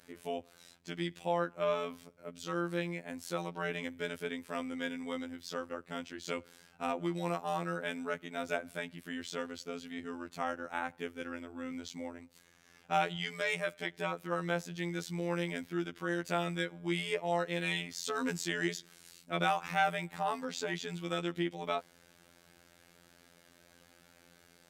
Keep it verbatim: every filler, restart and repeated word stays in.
grateful to be part of observing and celebrating and benefiting from the men and women who've served our country. So uh, we want to honor and recognize that and thank you for your service, those of you who are retired or active that are in the room this morning. Uh, you may have picked up through our messaging this morning and through the prayer time that we are in a sermon series about having conversations with other people about